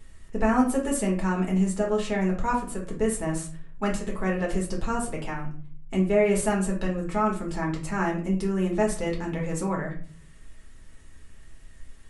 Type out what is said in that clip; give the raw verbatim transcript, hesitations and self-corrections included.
The balance of this income and his double share in the profits of the business went to the credit of his deposit account, and various sums have been withdrawn from time to time and duly invested under his order.